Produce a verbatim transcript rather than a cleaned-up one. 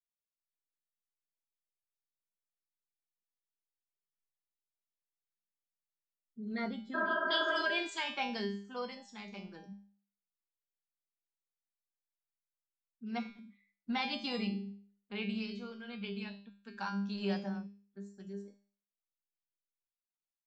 Marie Curie, नहीं, Florence Nightingale, Florence Nightingale. मैं Marie Curie, रेडिए जो उन्होंने रेडियो एक्टिव पे काम किया था, इस वजह से।